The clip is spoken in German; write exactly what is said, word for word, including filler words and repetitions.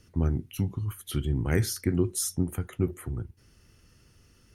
man Zugriff zu den meistgenutzten Verknüpfungen.